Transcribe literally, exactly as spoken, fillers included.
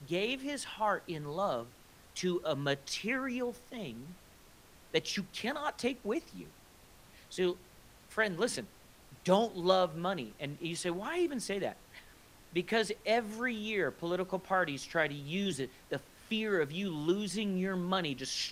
gave his heart in love to a material thing that you cannot take with you. So, friend, listen, don't love money. And you say, why even say that? Because every year political parties try to use it, the fear of you losing your money, just